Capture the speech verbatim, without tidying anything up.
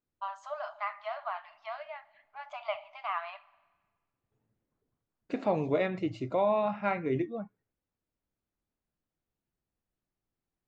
Ờ, số lượng nam giới và nữ giới á, nó chênh lệch như thế nào em? Cái phòng của em thì chỉ có hai người nữ thôi.